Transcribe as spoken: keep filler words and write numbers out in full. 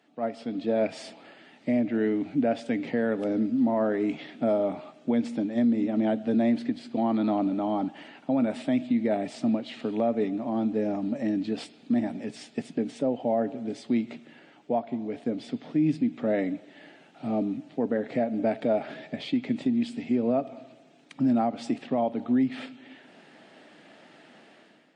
Bryson, Jess, Andrew, Dustin, Carolyn, Mari, uh, Winston, Emmy. I mean, I, the names could just go on and on and on. I want to thank you guys so much for loving on them, and just, man, it's it's been so hard this week walking with them. So please be praying um, for Bearcat and Becca as she continues to heal up, and then obviously through all the grief